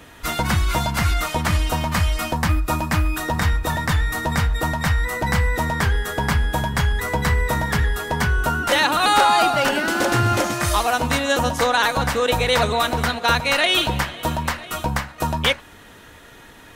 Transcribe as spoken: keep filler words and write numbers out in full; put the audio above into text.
छोरा है वो चोरी करे भगवान कसम खा के रही।